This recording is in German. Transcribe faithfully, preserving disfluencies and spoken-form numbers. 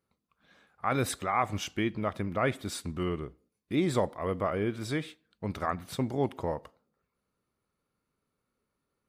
Alle Sklaven spähten nach dem leichtesten Bürde. Aesop aber beeilte sich und rannte zum Brotkorb.